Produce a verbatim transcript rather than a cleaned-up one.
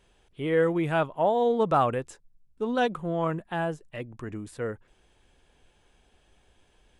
Here we have all about it, the leghorn as egg producer.